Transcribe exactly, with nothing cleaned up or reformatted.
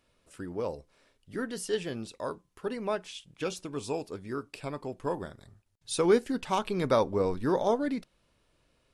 free will. Your decisions are pretty much just the result of your chemical programming. So if you're talking about will, you're already